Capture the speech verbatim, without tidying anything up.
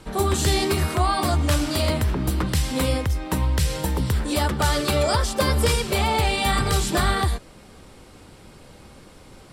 Уже не холодно мне, нет. Я поняла, что тебе